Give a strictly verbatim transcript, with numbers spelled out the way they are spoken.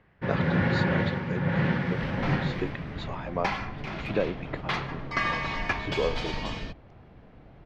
Nach dem Zweiten Weltkrieg mit dem Fußweg zur Heimat vieler Emigranten aus Südeuropa.